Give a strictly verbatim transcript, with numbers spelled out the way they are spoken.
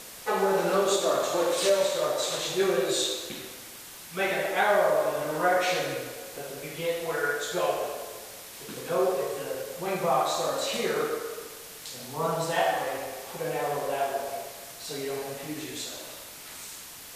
Where the nose starts, where the tail starts, what you do is make an arrow in the direction that the begin where it's going. If the, nose, if the wing box starts here and runs that way, put an arrow that way so you don't confuse yourself.